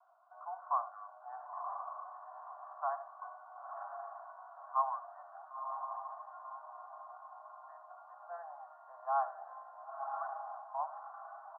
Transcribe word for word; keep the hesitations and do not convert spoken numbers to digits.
co-founder of Management, decided to our business relationship. With deep learning A I,